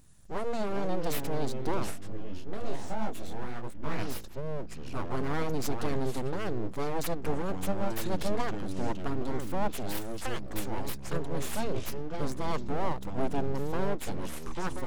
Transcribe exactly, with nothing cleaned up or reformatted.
When the iron industry is deaf, many forges are out of breath. But when iron is again in demand, there is a gradual clicking up of the abandoned forges, factories, and machines as they are brought within the margin of profit.